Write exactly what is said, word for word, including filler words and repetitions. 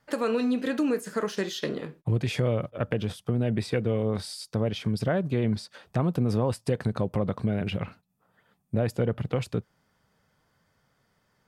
Этого, ну, не придумается хорошее решение. Вот еще, опять же, вспоминая беседу с товарищем из Riot Games, там это называлось Technical Product Manager. Да, история про то, что